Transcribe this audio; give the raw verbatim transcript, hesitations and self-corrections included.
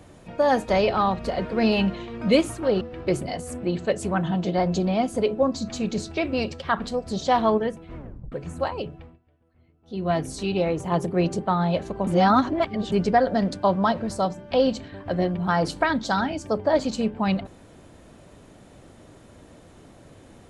Thursday, after agreeing this week business, the F T S E one hundred engineer said it wanted to distribute capital to shareholders the quickest way. Keywords Studios has agreed to buy Focaccia and the development of Microsoft's Age of Empires franchise for thirty-two point